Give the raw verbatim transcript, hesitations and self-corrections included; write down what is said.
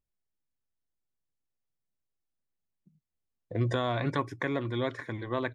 انت انت بتتكلم دلوقتي، خلي بالك